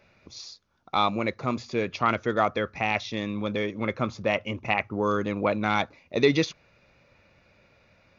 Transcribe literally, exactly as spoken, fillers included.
um, when it comes to trying to figure out their passion, when they when it comes to that impact word and whatnot. And they just